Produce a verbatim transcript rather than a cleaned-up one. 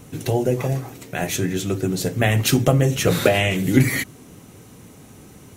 told that guy, man, I should have just looked at him and said, man, chúpame el chapang, dude.